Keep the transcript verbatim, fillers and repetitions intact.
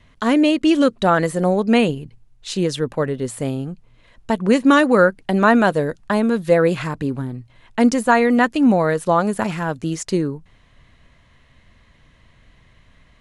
"I may be looked on as an old maid," she is reported as saying, "but with my work and my mother I am a very happy one, and desire nothing more as long as I have these two."